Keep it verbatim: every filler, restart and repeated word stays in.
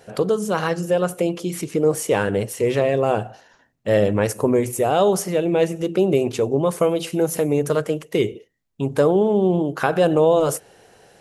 Todas as rádios elas têm que se financiar, né? Seja ela é, mais comercial ou seja ela mais independente. Alguma forma de financiamento ela tem que ter. Então, cabe a nós